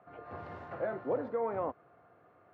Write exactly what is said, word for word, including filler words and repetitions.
And what is going on?